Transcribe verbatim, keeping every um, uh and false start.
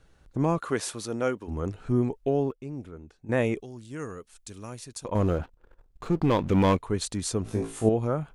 The Marquis was a nobleman whom all England, nay, all Europe, delighted to honour. Could not the Marquis do something for her?